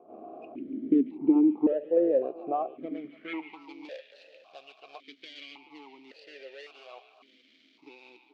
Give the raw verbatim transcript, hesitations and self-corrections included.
it's done correctly and it's not coming straight from the mix. And you can look at that on here when you see the radio. The